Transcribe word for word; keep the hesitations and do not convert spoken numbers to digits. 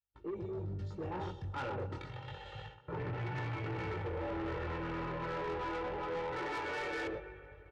au slash algo.